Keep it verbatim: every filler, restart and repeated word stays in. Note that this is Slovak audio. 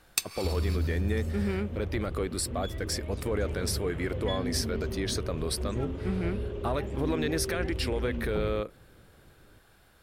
a pol hodinu denne. Mm-hmm. Predtým, ako idú spať, tak si otvoria ten svoj virtuálny svet a tiež sa tam dostanú. Mm-hmm. Ale podľa mňa dnes každý človek